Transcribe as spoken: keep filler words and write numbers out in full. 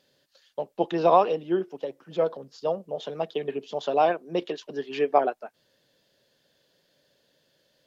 Donc, pour que les aurores aient lieu, il faut qu'il y ait plusieurs conditions. Non seulement qu'il y ait une éruption solaire, mais qu'elle soit dirigée vers la Terre.